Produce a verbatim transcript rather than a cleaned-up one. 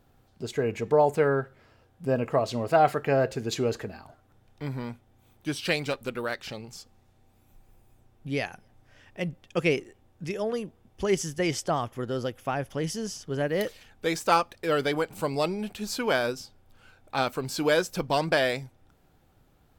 the Strait of Gibraltar, then across North Africa to the Suez Canal. Mm-hmm. Just change up the directions. Yeah. And, okay, the only places they stopped were those, like, five places? Was that it? They stopped, or they went from London to Suez, uh, from Suez to Bombay,